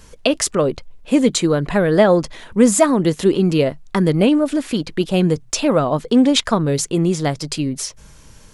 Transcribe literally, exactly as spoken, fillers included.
exploit, hitherto unparalleled, resounded through India, and the name of Lafitte became the terror of English commerce in these latitudes.